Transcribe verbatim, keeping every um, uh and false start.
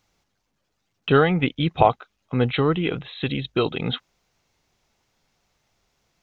During the epoch a majority of the city's buildings